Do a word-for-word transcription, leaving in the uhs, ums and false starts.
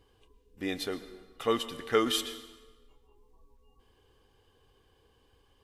being so close to the coast.